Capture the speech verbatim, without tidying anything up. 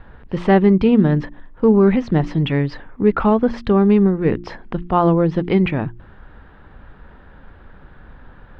The seven demons, who were his messengers, recall the stormy Maruts, the followers of Indra.